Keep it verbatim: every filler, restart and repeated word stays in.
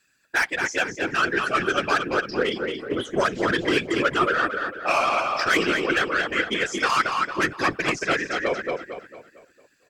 Back in the seventeen hundreds, under the Buckwood tree, it was one human being to another, uh, training, whatever it may be, a stock, when companies started to go,